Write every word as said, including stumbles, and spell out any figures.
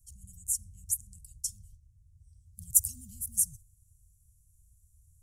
Ich meine Ration Erbsen in der Kantine. Und jetzt komm und hilf mir so.